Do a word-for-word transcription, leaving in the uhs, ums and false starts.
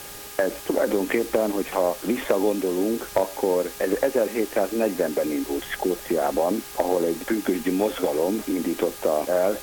Ez tulajdonképpen, hogyha visszagondolunk, akkor ez ezerhétszáznegyvenben indult Skóciában, ahol egy pünkösdi mozgalom indította el